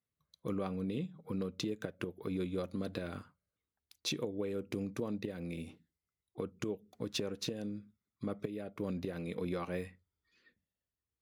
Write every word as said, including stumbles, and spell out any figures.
olwango ni onongo tye ka tuk oyot mada ci oweyo tung twon dyangi otuk ocito cen ma pe ya twon dyangi oyoke.